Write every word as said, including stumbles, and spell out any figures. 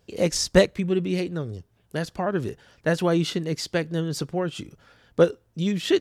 expect people to be hating on you. That's part of it. That's why you shouldn't expect them to support you. But you should